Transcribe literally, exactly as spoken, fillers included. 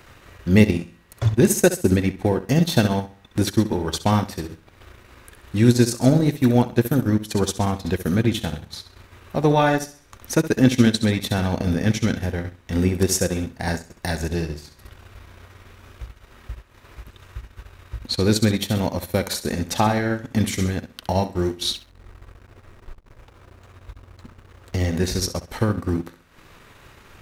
MIDI. This sets the MIDI port and channel this group will respond to. Use this only if you want different groups to respond to different MIDI channels. Otherwise, set the instrument's MIDI channel in the instrument header and leave this setting as, as it is. So this MIDI channel affects the entire instrument, all groups. And this is a per group